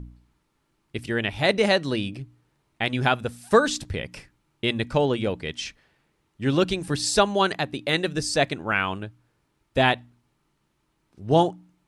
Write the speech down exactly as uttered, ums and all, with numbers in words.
if you're in a head-to-head league and you have the first pick in Nikola Jokic, you're looking for someone at the end of the second round that won't